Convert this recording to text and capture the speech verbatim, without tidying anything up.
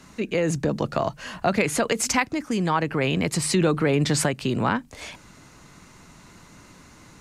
is biblical. Okay, so it's technically not a grain. It's a pseudo grain, just like quinoa.